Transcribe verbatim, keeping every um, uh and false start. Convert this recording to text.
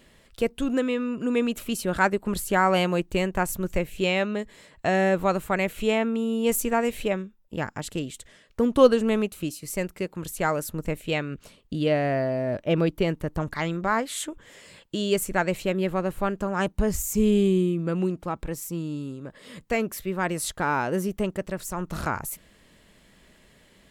que é tudo no mesmo, no mesmo edifício. A rádio comercial é M oitenta, a Smooth F M, a Vodafone F M e a Cidade F M. Yeah, acho que é isto. Estão todas no mesmo edifício, sendo que a comercial, a Smooth F M e a M oitenta estão cá em baixo e a Cidade F M e a Vodafone estão lá para cima, muito lá para cima. Tem que subir várias escadas e tem que atravessar um terraço.